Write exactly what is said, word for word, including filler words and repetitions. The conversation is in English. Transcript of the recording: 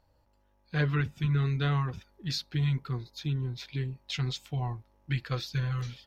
Everything on the earth is being continuously transformed because the earth